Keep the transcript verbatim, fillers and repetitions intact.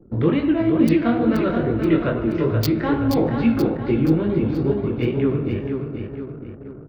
どれぐらいの時間の長さで見るかっていうと、時間の軸っていうのにすごく影響を受けている。